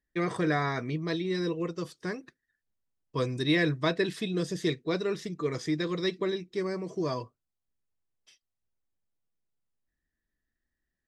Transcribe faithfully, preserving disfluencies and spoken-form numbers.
bajo la misma línea del World of Tanks, pondría el Battlefield, no sé si el cuatro o el cinco, no sé si te acordáis cuál es el que más hemos jugado.